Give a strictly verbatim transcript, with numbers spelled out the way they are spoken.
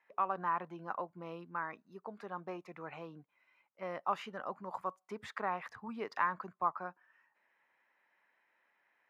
alle nare dingen ook mee, maar je komt er dan beter doorheen. Uh, als je dan ook nog wat tips krijgt hoe je het aan kunt pakken.